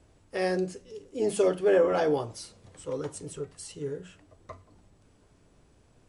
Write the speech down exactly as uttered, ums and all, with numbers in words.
and insert wherever I want. So let's insert this here.